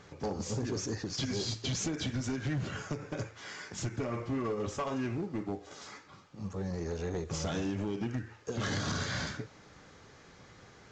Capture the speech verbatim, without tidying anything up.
Bon, je sais, je sais. Tu, tu sais, tu nous as vus. C'était un peu euh, Sarajevo, mais bon. On peut exagérer. Sarajevo au début.